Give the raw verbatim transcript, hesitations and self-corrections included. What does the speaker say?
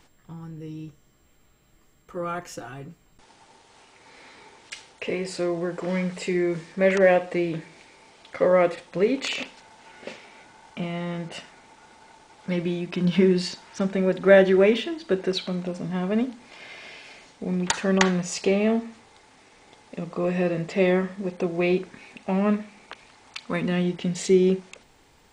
on the peroxide. Okay, so we're going to measure out the Koroth bleach, and maybe you can use something with graduations, but this one doesn't have any. When we turn on the scale, it'll go ahead and tare with the weight on. Right now you can see